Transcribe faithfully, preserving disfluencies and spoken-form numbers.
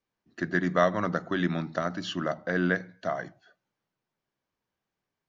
che derivavano da quelli montati sulla L-Type.